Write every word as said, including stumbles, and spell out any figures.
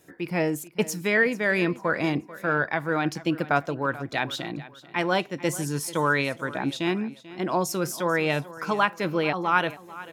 because it's very, very important for everyone to think about the word redemption. I like that this is a story of redemption and also a story of collectively a lot of